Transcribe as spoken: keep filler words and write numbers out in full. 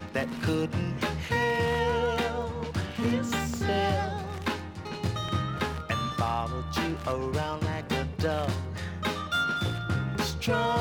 that couldn't help himself and followed you around like a dog. Strong